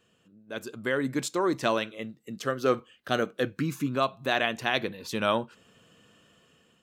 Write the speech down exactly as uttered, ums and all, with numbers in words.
That's very good storytelling in, in terms of kind of beefing up that antagonist, you know?